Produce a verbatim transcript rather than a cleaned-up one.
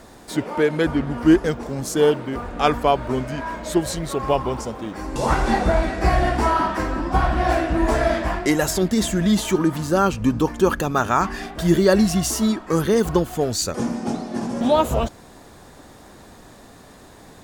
Se permet de louper un concert de Alpha Blondy, sauf s'ils ne sont pas en bonne santé. Et la santé se lit sur le visage de Docteur Camara qui réalise ici un rêve d'enfance. Moi, franchement,